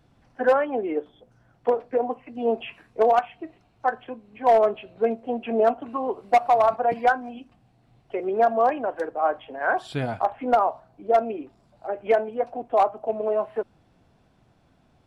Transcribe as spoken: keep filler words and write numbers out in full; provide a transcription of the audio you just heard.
estranho isso. Pelo seguinte, eu acho que partiu de onde? Do entendimento do, da palavra Yami, que é minha mãe, na verdade, né? Certo. Afinal, Yami, Yami é cultuado como um ancestral